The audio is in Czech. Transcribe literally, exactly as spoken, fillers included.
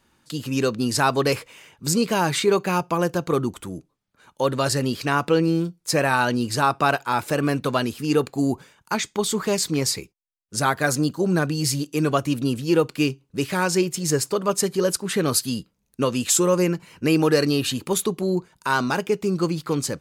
V výrobních závodech vzniká široká paleta produktů. Od vařených náplní, cereálních zápar a fermentovaných výrobků až po suché směsi. Zákazníkům nabízí inovativní výrobky vycházející ze sto dvacet let zkušeností, nových surovin, nejmodernějších postupů a marketingových konceptů.